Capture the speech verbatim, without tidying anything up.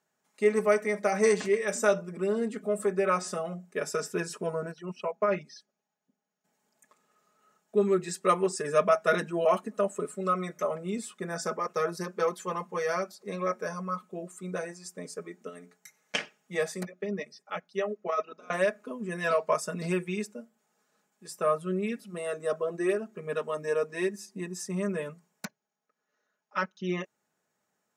que ele vai tentar reger essa grande confederação, que é essas treze colônias de um só país. Como eu disse para vocês, a Batalha de Yorktown foi fundamental nisso, que nessa batalha os rebeldes foram apoiados e a Inglaterra marcou o fim da resistência britânica e essa independência. Aqui é um quadro da época, o general passando em revista, Estados Unidos, vem ali a bandeira, a primeira bandeira deles, e eles se rendendo. Aqui